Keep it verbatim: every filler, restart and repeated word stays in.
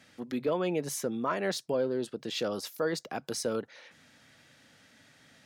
We'll be going into some minor spoilers with the show's first episode.